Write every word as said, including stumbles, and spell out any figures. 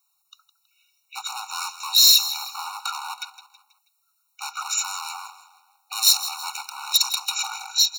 identifiers.